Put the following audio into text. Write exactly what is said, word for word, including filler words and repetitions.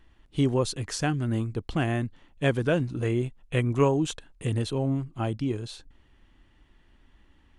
He was examining the plan, evidently engrossed in his own ideas.